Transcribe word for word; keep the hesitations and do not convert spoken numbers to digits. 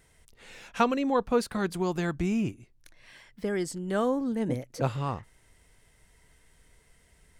How many more postcards will there be? There is no limit. Uh-huh.